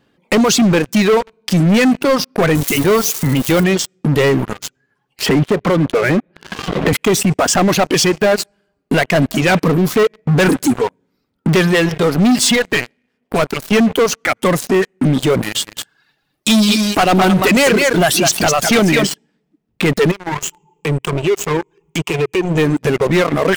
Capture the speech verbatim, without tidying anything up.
hemos invertido quinientos cuarenta y dos millones de euros. Se dice pronto, ¿eh? Es que si pasamos a pesetas, la cantidad produce vértigo. Desde el dos mil siete, cuatrocientos catorce millones. Y para mantener las instalaciones que tenemos en Tomelloso y que dependen del gobierno regional,